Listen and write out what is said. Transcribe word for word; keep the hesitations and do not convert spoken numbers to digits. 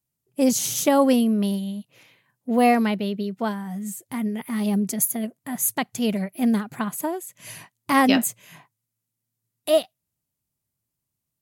is showing me where my baby was, and I am just a, a spectator in that process. And yeah. it